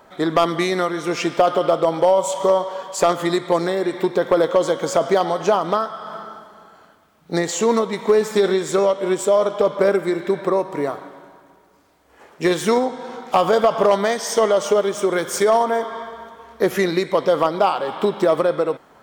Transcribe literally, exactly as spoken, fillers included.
il bambino risuscitato da Don Bosco, San Filippo Neri, tutte quelle cose che sappiamo già, ma nessuno di questi è risorto per virtù propria. Gesù aveva promesso la sua risurrezione e fin lì poteva andare, tutti avrebbero